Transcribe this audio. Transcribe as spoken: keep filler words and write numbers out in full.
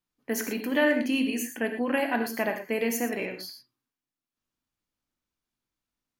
La escritura del yidis recurre a los caracteres hebreos.